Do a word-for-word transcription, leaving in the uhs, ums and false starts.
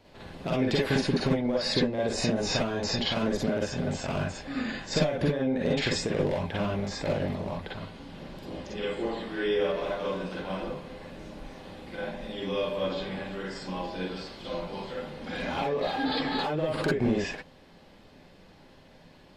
Um, the difference between Western medicine and science and Chinese medicine and science. So I've been interested a long time and studying a long time. In your fourth degree, uh, black belt in Taekwondo. Okay. And you love uh, Jimi Hendrix, Miles Davis, John Coltrane. I, I love good music.